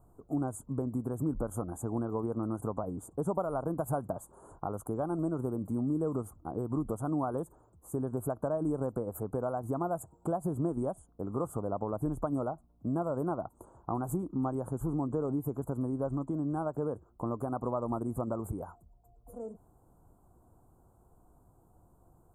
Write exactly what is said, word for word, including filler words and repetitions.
unas veintitrés mil personas, según el gobierno de nuestro país. Eso para las rentas altas. A los que ganan menos de veintiún mil euros eh, brutos anuales se les deflactará el I R P F, pero a las llamadas clases medias, el grosso de la población española, nada de nada. Aún así, María Jesús Montero dice que estas medidas no tienen nada que ver con lo que han aprobado Madrid o Andalucía.